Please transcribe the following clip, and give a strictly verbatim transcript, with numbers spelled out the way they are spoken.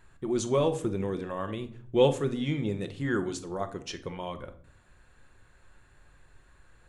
It was well for the Northern Army, well for the Union that here was the Rock of Chickamauga.